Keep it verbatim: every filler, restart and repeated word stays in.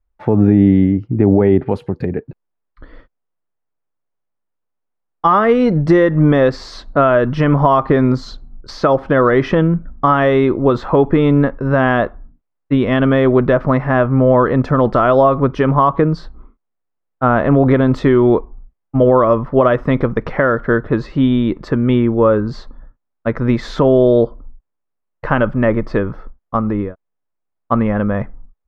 for the the way it was portrayed. I did miss uh, Jim Hawkins' self-narration. I was hoping that the anime would definitely have more internal dialogue with Jim Hawkins. Uh, and we'll get into more of what I think of the character, because he, to me, was like the sole kind of negative on the uh, on the anime.